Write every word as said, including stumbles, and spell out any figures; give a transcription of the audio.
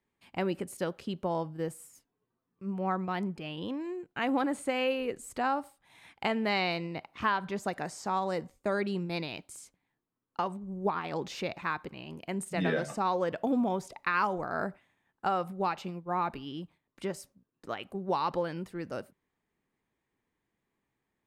and we could still keep all of this more mundane, I want to say, stuff, and then have just like a solid thirty minutes of wild shit happening instead yeah. of a solid almost hour of watching Robbie just like wobbling through the